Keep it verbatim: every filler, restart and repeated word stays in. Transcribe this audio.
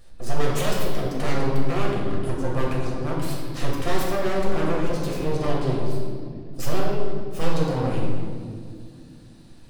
Zamiast tkają uwagi, więc zabawki z noc, przed każdą ręką, a jeszcze chwilę zdjęć. Sam, fajnie to może.